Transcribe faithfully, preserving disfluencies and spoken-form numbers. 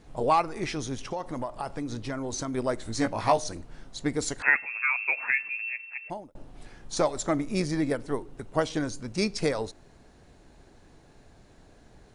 A lot of the issues he's talking about are things the General Assembly likes. For example, housing. Speaker Sakharov. So it's going to be easy to get through. The question is the details.